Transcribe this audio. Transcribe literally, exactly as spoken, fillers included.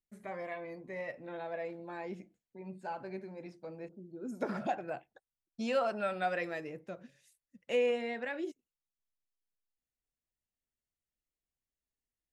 Sta veramente, non avrei mai pensato che tu mi rispondessi giusto, guarda, io non l'avrei mai detto. E bravissimo.